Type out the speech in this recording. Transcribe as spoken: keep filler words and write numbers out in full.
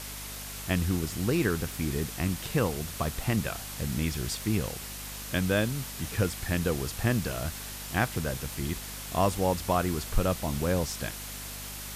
and who was later defeated and killed by Penda at Mazer's Field. And then, because Penda was Penda, after that defeat, Oswald's body was put up on Whalestone.